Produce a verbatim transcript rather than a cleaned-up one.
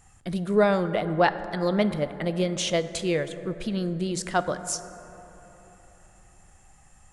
And he groaned and wept and lamented and again shed tears, repeating these couplets.